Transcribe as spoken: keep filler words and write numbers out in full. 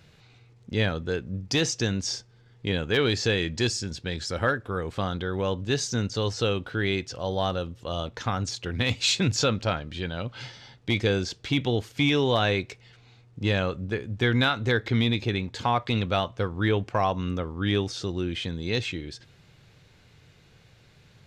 you know, the distance, you know, they always say distance makes the heart grow fonder. Well, distance also creates a lot of uh, consternation sometimes, you know, because people feel like, you know, they're not there communicating, talking about the real problem, the real solution, the issues.